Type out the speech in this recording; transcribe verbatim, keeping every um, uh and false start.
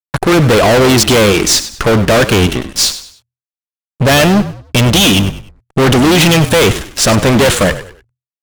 backward they always gaze, toward dark ages. Then, indeed, were delusion and faith something different.